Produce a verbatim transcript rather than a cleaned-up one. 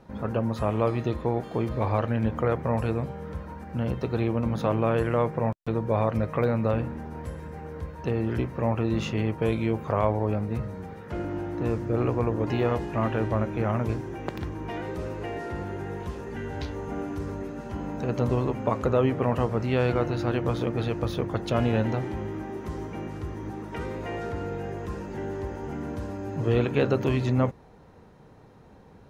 साडा मसाला भी देखो कोई बाहर नहीं निकलिया परौंठे तो, नहीं तकरीबन मसाला है जिहड़ा परौंठे तो बाहर निकल जाता है तो जिहड़ी परौंठे की शेप हैगी वो खराब हो जाती। तो बिल्कुल वधिया परांठे बन के आएंगे। तो इदां दोस्तों पकदा भी परौंठा वधिया आएगा तो सारे पासों किसी पासों कच्चा नहीं रहिंदा। वेल के इदां तुसीं जिन्ना